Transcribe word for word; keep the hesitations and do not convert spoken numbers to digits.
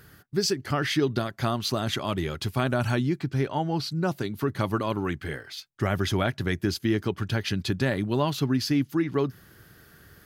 Visit carshield.com slash audio to find out how you could pay almost nothing for covered auto repairs. Drivers who activate this vehicle protection today will also receive free road...